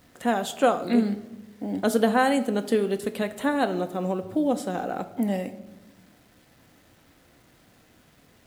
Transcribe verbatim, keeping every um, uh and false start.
karaktärsdrag. Mm. Mm. Alltså det här är inte naturligt för karaktären att han håller på så här. Nej.